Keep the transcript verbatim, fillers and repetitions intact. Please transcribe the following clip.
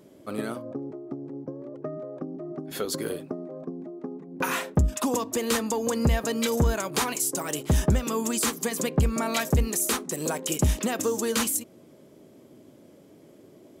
You know? It feels good. I grew up in limbo and never knew what I wanted started. Memories with friends making my life into something like it. Never really see